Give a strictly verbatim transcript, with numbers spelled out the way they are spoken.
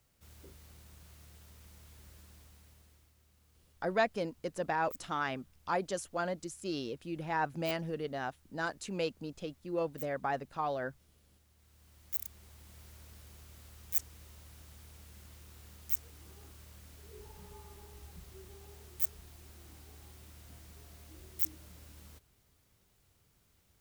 I reckon it's about time. I just wanted to see if you'd have manhood enough not to make me take you over there by the collar.